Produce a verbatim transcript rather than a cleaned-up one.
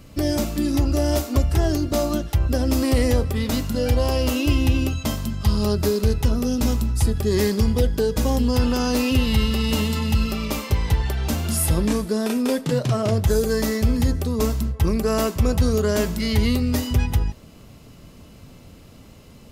අපි හුඟක්ම කල් බව දන්නේ අපි විතරයි ආදර තවමත් සිතේ නුඹට පමණයි සමුගන්නට ආදරයෙන් හිතුවා හුඟක්ම දුරක් ගිහින්